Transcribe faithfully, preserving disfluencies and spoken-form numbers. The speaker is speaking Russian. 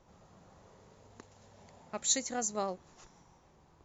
обшить развал